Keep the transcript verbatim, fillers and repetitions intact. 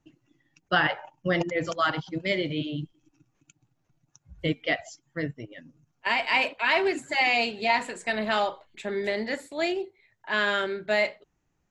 But when there's a lot of humidity, it gets frizzy. And I, I, I would say, yes, it's going to help tremendously. Um, but